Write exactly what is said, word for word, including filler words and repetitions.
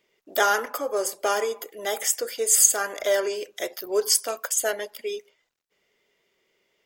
Danko was buried next to his son Eli at Woodstock Cemetery.